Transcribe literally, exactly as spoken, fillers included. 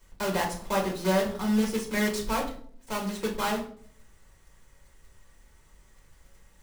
Oh, that's quite absurd on Missus Merrick's part, thought this reply.